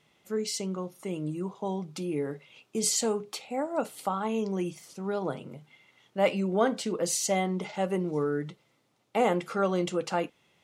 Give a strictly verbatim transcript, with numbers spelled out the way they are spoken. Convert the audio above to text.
every single thing you hold dear is so terrifyingly thrilling that you want to ascend heavenward and curl into a tight